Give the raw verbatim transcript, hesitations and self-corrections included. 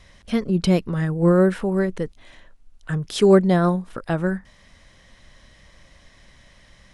Can't you take my word for it that I'm cured now forever?